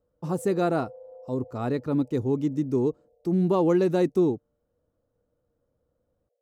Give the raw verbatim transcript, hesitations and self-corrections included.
ಹಾಸ್ಯಗಾರ ಅವ್ರ್ ಕಾರ್ಯಕ್ರಮಕ್ಕೆ ಹೋಗಿದ್ದಿದ್ದು ತುಂಬಾ ಒಳ್ಳೇದಾಯ್ತು.